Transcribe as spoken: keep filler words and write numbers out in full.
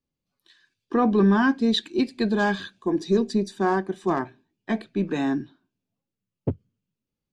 Problematysk ietgedrach komt hieltyd faker foar, ek by bern.